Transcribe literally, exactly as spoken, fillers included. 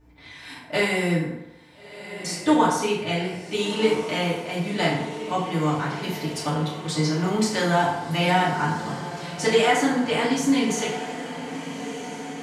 Øh, stort set alle dele af, af Jylland oplever ret hæftige fredningsprocesser. Nogle steder værre end andre. Så det er, sådan, det er lige sådan en